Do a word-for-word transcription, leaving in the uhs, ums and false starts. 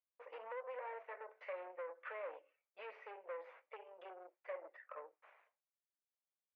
immobilize and obtain their prey using their stinging tentacles.